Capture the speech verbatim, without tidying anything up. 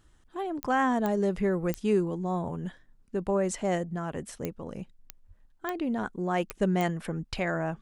I am glad I live here with you alone. The boy's head nodded sleepily. I do not like the men from Terra.